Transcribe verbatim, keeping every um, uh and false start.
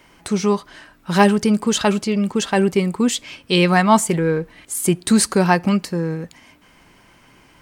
Toujours rajouter une couche, rajouter une couche, rajouter une couche. Et vraiment, c'est, le, c'est tout ce que raconte... Euh,